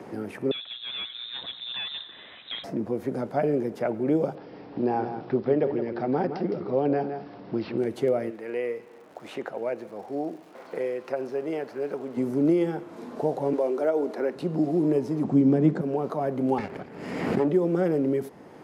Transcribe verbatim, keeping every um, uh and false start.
Nawashukuru. Nilipofika pale nikachaguliwa na tupenda kwenye kamati, wakaona Mheshimiwa Chewa aendelee kushika wadhifa huu. E, Tanzania tunaweza kujivunia kwa kwamba angalau utaratibu huu unazidi kuimarika mwaka hadi mwaka. Na ndio maana nime